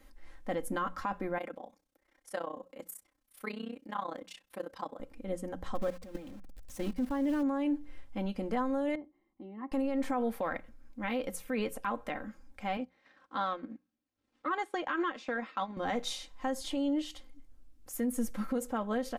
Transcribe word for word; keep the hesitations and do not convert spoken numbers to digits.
that it's not copyrightable. So it's free knowledge for the public. It is in the public domain. So you can find it online and you can download it and you're not going to get in trouble for it, right? It's free. It's out there. Okay. Um, honestly, I'm not sure how much has changed since this book was published.